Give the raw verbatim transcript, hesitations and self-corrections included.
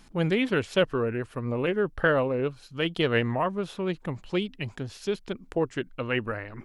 When these are separated from the later parallels, they give a marvelously complete and consistent portrait of Abraham.